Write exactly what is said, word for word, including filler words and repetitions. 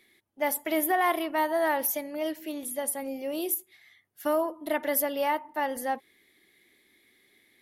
Després de l'arribada dels cent mil fills de Sant Lluís, fou represaliat pels àrabs.